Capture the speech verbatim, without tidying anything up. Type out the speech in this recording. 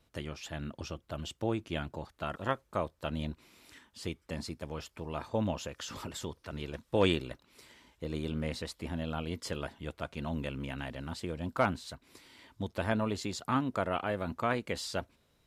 että jos hän osoittaa myös poikiaan kohtaan rakkautta, niin sitten siitä voisi tulla homoseksuaalisuutta niille pojille. Eli ilmeisesti hänellä oli itsellä jotakin ongelmia näiden asioiden kanssa. Mutta hän oli siis ankara aivan kaikessa